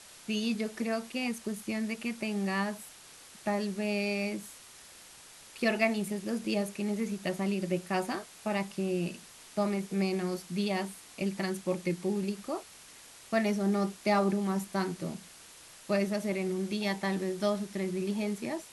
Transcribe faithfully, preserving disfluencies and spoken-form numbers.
Sí, yo creo que es cuestión de que tengas tal vez que organices los días que necesitas salir de casa para que tomes menos días el transporte público. Con eso no te abrumas tanto. Puedes hacer en un día tal vez dos o tres diligencias